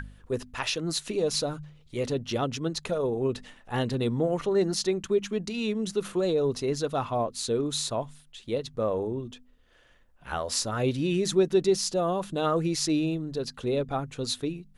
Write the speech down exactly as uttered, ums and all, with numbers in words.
with passions fiercer, yet a judgment cold, and an immortal instinct which redeems the frailties of a heart so soft yet bold. Alcides with the distaff now he seemed at Cleopatra's feet,